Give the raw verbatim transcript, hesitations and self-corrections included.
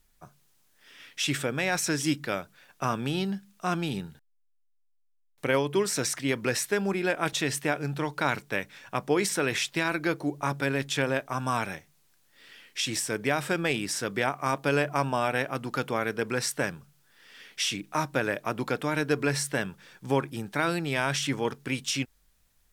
Și femeia să zică, amin, amin. Preotul să scrie blestemurile acestea într-o carte, apoi să le șteargă cu apele cele amare și să dea femeii să bea apele amare aducătoare de blestem. Și apele aducătoare de blestem vor intra în ea și vor prici